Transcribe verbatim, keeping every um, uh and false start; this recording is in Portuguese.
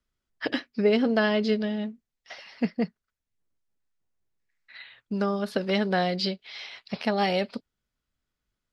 Verdade, né? Nossa, verdade. Aquela época.